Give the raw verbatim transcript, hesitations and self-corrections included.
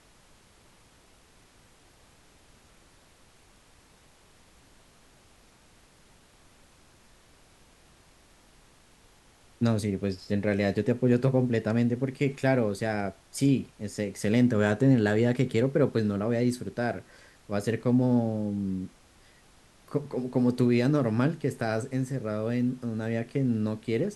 No, sí, pues en realidad yo te apoyo todo completamente porque, claro, o sea, sí, es excelente, voy a tener la vida que quiero, pero pues no la voy a disfrutar. Va a ser como, mm, co- como, como tu vida normal, que estás encerrado en una vida que no quieres